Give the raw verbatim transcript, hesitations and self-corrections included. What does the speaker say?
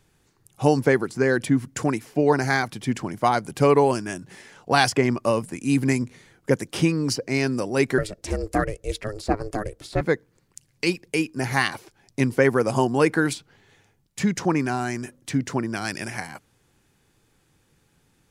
Home favorites there, two twenty-four and a half to two twenty-five the total. And then last game of the evening, we've got the Kings and the Lakers at ten thirty Eastern, seven thirty Pacific. Eight, eight and a half in favor of the home Lakers. two twenty-nine, two twenty-nine and a half.